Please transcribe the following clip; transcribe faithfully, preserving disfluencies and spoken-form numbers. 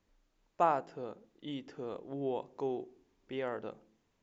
巴特伊特沃沟贝尔德。